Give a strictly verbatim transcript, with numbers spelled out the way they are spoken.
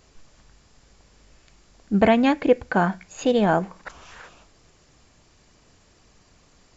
броня крепка сериал